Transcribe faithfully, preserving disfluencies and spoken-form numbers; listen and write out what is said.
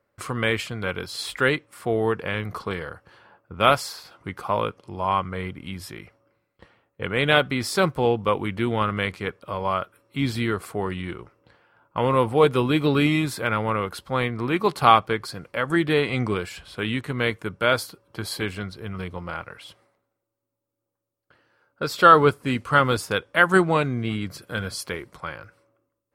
information that is straightforward and clear. Thus, we call it Law Made Easy. It may not be simple, but we do want to make it a lot easier for you. I want to avoid the legalese, and I want to explain legal topics in everyday English so you can make the best decisions in legal matters. Let's start with the premise that everyone needs an estate plan.